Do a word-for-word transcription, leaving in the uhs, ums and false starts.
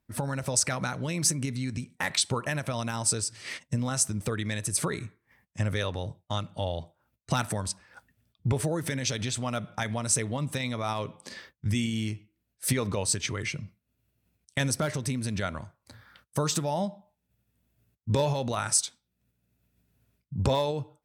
Former N F L scout Matt Williamson give you the expert N F L analysis in less than thirty minutes. It's free and available on all platforms. Before we finish, I just want to I want to say one thing about the field goal situation and the special teams in general. First of all, Boho blast. Boho